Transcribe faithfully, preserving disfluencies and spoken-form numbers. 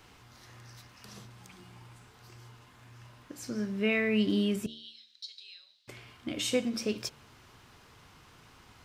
This was very easy to do, and it shouldn't take too